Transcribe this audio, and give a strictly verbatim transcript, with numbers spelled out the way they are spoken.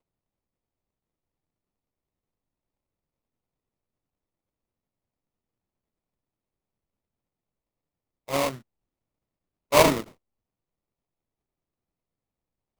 خالص خالص.